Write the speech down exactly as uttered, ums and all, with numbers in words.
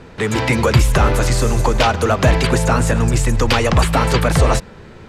Mi tengo a distanza, si sono un codardo, l'avverti quest'ansia, non mi sento mai abbastanza, ho perso la